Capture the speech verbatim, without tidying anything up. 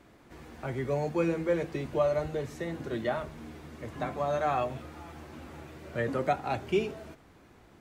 Aquí, como pueden ver, estoy cuadrando el centro, ya está cuadrado. Me toca aquí